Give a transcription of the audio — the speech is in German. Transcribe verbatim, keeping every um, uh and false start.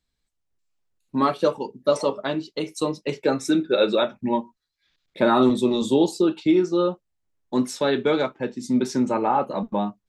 Mag ich auch das auch eigentlich echt sonst echt ganz simpel. Also einfach nur, keine Ahnung, so eine Soße, Käse und zwei Burger Patties, ein bisschen Salat, aber